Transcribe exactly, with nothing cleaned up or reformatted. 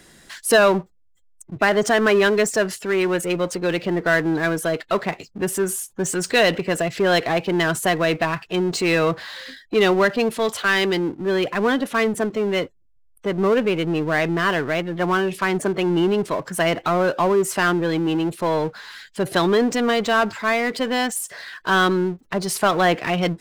So by the time my youngest of three was able to go to kindergarten, I was like, okay, this is, this is good, because I feel like I can now segue back into, you know, working full time. And really, I wanted to find something that, that motivated me, where I mattered, right? And I wanted to find something meaningful, because I had al- always found really meaningful fulfillment in my job prior to this. Um, I just felt like I had